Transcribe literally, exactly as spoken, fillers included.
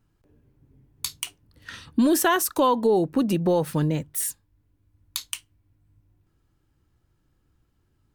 Musa score goal, put the ball for net.